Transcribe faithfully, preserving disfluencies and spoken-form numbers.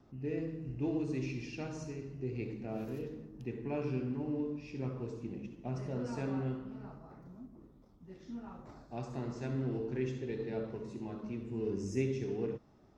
de douăzeci și șase de hectare de plajă nouă și la Costinești. Asta înseamnă Asta înseamnă o creștere de aproximativ zece ori